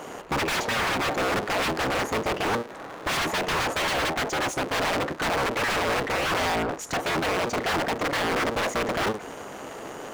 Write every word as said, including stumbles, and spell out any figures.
Stuff வச்சிருக்காங்க, கத்திரிக்காய் சேர்த்துக்கலாம்.